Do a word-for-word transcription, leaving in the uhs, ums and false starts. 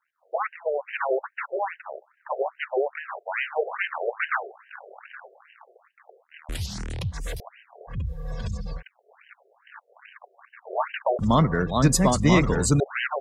Monitor detects vehicles in the